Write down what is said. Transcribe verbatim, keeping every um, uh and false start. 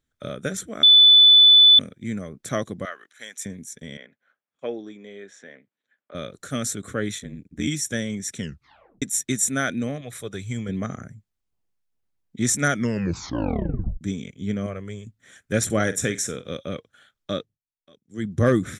Uh, that's why, uh, you know, talk about repentance and holiness and uh, consecration. These things can, it's it's not normal for the human mind. It's not normal for being. You know what I mean? That's why it takes a a, a, a a rebirth